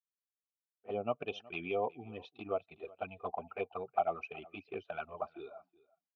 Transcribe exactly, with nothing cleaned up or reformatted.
Pero no prescribió un estilo arquitectónico concreto para los edificios de la nueva ciudad.